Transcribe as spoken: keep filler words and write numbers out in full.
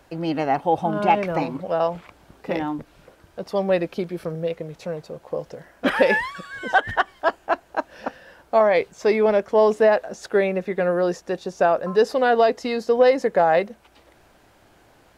me to that whole home I deck know. thing. Well, okay. You know. That's one way to keep you from making me turn into a quilter. Okay. All right, so you want to close that screen if you're going to really stitch this out. And this one I like to use the laser guide.